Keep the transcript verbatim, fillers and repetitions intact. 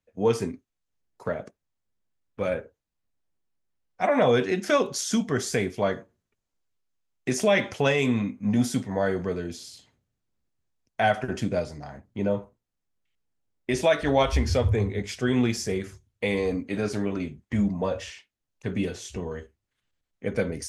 It wasn't crap, but I don't know. It, it felt super safe. Like it's like playing New Super Mario Brothers after two thousand nine, you know? It's like you're watching something extremely safe and it doesn't really do much to be a story, if that makes